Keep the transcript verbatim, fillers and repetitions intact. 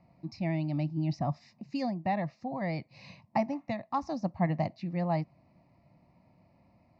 volunteering and making yourself feeling better for it, I think there also is a part of that you realize